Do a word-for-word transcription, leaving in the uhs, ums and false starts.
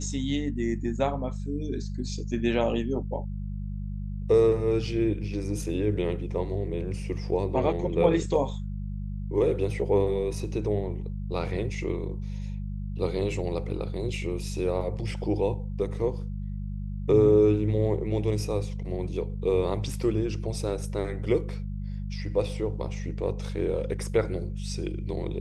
essayé des des armes à feu? Est-ce que ça t'est déjà arrivé ou pas? Heu, j'ai je les essayais bien évidemment, mais une seule fois Bah, dans raconte-moi la l'histoire. ouais, bien sûr, heu, c'était dans la range, heu, la range, on l'appelle la range, heu, c'est à Bouskoura, d'accord? Mmh. Heu, ils m'ont ils m'ont donné ça, s comment dire? Heu, un pistolet, je pense à c'était un Glock. Je suis pas sûr, bah, je suis pas très, heu, expert non, c'est dans les